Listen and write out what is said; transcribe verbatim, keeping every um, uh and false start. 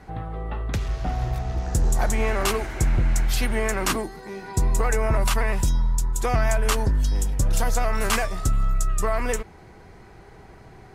I be in a loop, she be in a group. Brody with her friends, throwing alley hoops. Try something to nothing, bro, I'm living.